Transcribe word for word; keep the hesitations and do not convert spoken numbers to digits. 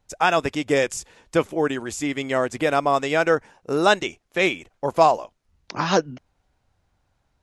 I don't think he gets to forty receiving yards. Again, I'm on the under. Lundy, fade or follow? Uh,